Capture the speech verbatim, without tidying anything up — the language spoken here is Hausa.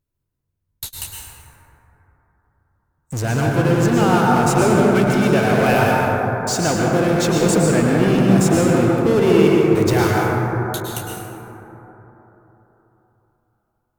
zanen ƙudan zuma masu launin baki da rawaya suna ƙoƙarin cin wasu furanni masu launin kore da ja.